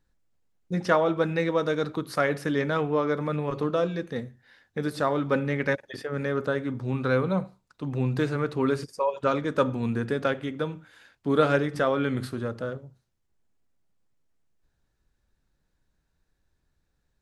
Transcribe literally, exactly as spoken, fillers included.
नहीं, चावल बनने के बाद अगर कुछ साइड से लेना हुआ, अगर मन हुआ तो डाल लेते हैं। नहीं तो चावल बनने के टाइम जैसे मैंने बताया कि भून रहे हो ना, तो भूनते समय थोड़े से सॉस डाल के तब भून देते हैं, ताकि एकदम पूरा हर एक चावल में मिक्स हो जाता है वो।